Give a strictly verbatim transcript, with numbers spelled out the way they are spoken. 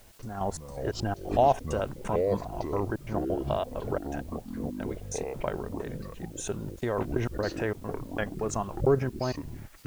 Now it's now offset from our original uh, rectangle, and we can see it by rotating the cube. So the our original rectangle was on the origin plane,